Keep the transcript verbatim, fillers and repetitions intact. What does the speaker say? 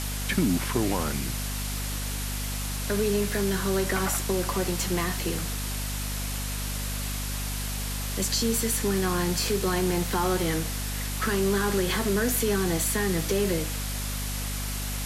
two for one. A reading from the Holy Gospel according to Matthew. As Jesus went on, two blind men followed him, crying loudly, "Have mercy on us, Son of David."